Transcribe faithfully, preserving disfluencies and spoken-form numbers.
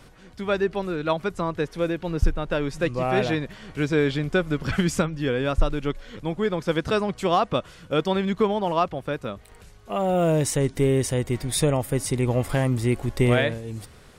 Tout va dépendre, de... là en fait c'est un test, tout va dépendre de cette interview. Si t'as voilà. kiffé, j'ai une teuf de prévu samedi à l'anniversaire de Joke. Donc oui, donc ça fait treize ans que tu rappes. Euh, T'en es venu comment dans le rap en fait? euh, ça, a été, ça a été tout seul en fait, c'est les grands frères, ils me faisaient écouter. Ouais. Euh, ils me...